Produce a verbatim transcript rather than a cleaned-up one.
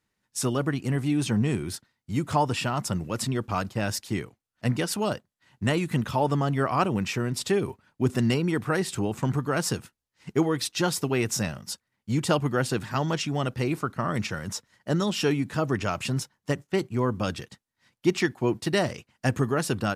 Celebrity interviews or news, you call the shots on what's in your podcast queue. And guess what? Now you can call them on your auto insurance too with the Name Your Price tool from Progressive. It works just the way it sounds. You tell Progressive how much you want to pay for car insurance, and they'll show you coverage options that fit your budget. Get your quote today at progressive dot